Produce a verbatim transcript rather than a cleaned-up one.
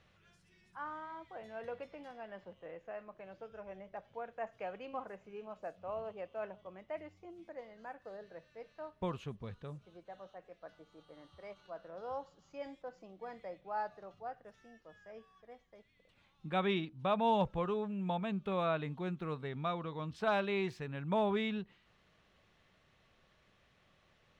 Ah, bueno, lo que tengan ganas ustedes. Sabemos que nosotros en estas puertas que abrimos recibimos a todos y a todos los comentarios, siempre en el marco del respeto. Por supuesto. Les invitamos a que participen en tres cuatro dos, uno cinco cuatro, cuatro cinco seis, tres seis tres. Gaby, vamos por un momento al encuentro de Mauro González en el móvil.